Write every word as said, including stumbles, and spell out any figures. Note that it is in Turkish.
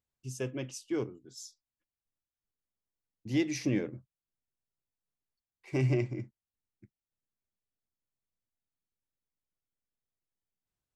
hissetmek istiyoruz biz diye düşünüyorum.